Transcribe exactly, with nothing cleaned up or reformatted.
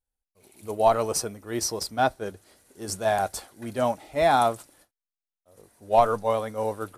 the waterless and the greaseless method is that we don't have uh, water boiling over,